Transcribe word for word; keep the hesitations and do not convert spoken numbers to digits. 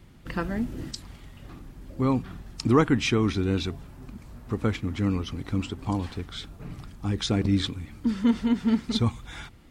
Covering? Well, the record shows that as a professional journalist, when it comes to politics, I excite easily. So